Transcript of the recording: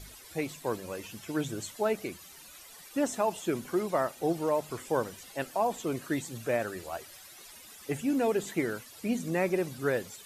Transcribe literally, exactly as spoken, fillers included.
paste formulation to resist flaking. This helps to improve our overall performance and also increases battery life. If you notice here, these negative grids